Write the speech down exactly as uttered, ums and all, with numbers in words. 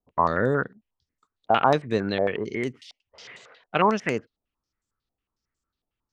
Art? I I've been there. I it's I don't wanna say it's